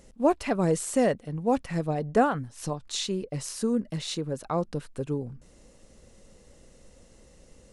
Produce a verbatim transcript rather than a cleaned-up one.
"What have I said and what have I done?" thought she as soon as she was out of the room.